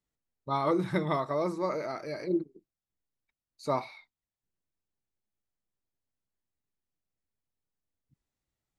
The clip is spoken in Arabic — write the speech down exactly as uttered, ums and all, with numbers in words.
معقول ما خلاص بقى يعني. صح.